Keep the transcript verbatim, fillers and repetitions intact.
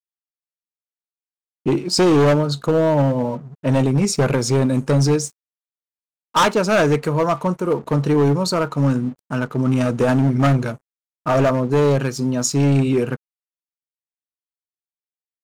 Y sí, digamos como en el inicio recién, entonces, ah, ya sabes de qué forma contru- contribuimos a la, comun- a la comunidad de anime y manga. Hablamos de reseñas y